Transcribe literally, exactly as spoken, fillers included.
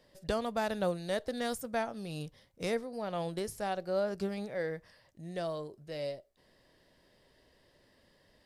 Don't nobody know nothing else about me. Everyone on this side of God's green earth know that